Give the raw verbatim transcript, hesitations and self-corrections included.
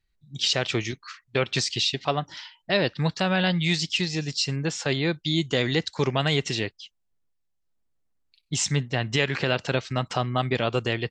İkişer çocuk, dört yüz kişi falan. Evet, muhtemelen yüz iki yüz yıl içinde sayı bir devlet kurmana yetecek. İsmi yani diğer ülkeler tarafından tanınan bir ada devlet